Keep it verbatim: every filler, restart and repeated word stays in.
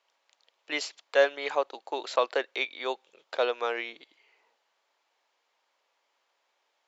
Please tell me how to cook Salted Egg Yolk Calamari.